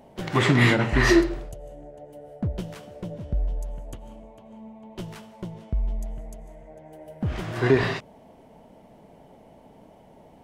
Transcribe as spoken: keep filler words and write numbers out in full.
बसून घे जरा प्लीज. भिडे